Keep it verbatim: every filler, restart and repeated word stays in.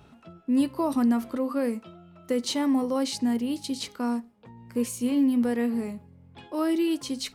Нікого навкруги, тече молочна річечка, кисільні береги. Ой, річечка,